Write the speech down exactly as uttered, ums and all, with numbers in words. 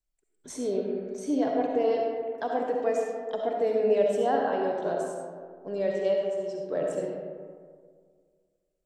Sí, sí, aparte, aparte, pues, aparte de mi universidad, hay otras universidades así súper cerca.